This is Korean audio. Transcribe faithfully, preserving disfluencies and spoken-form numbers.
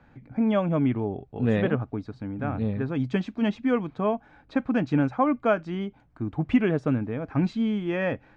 횡령 혐의로 네. 수배를 받고 있었습니다. 네. 그래서 이천십구 년 십이월부터 체포된 지난 사월까지 그 도피를 했었는데요. 당시에